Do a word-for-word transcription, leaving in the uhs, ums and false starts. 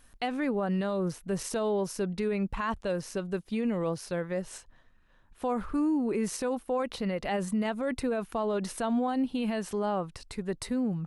Everyone knows the soul-subduing pathos of the funeral service. For who is so fortunate as never to have followed someone he has loved to the tomb?